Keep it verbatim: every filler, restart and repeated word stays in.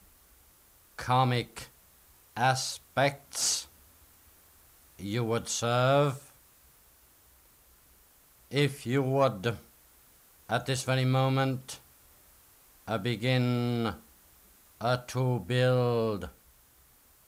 comic aspects you would serve if you would at this very moment uh, begin uh, to build